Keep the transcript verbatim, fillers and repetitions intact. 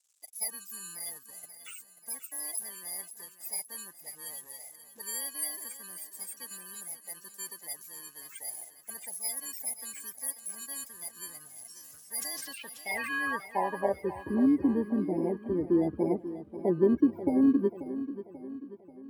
heb ik die meubel. Peppa lives the seven with Bolivia. Bolivia is the most trusted name in authenticated Latvia, and it's a highly satin secret ending to let you in it. Whether it's just a casually affordable pristine condition bag for the V F S, a vintage thing to the